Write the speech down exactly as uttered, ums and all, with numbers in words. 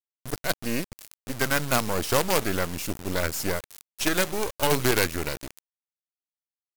ولی دیدنن نمایش‌ها معادله میشوف لحظیت چله بو آل بیره جورده